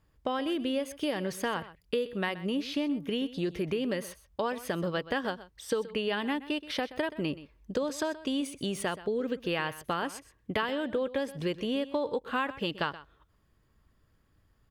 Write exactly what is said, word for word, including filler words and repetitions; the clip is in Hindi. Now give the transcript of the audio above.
पॉलीबियस के अनुसार एक मैग्नेशियन ग्रीक यूथिडेमस और संभवतः सोग्डियाना के क्षत्रप ने दो सौ तीस ईसा पूर्व के आसपास डायोडोटस द्वितीय को उखाड़ फेंका